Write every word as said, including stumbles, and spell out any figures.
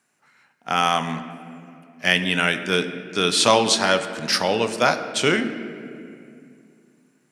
Um, and, you know, the, the souls have control of that too.